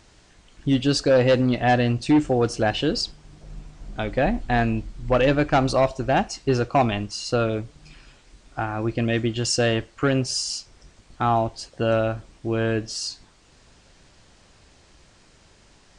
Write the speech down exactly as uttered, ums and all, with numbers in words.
you just go ahead and you add in two forward slashes, okay, and whatever comes after that is a comment. So uh, we can maybe just say prints out the words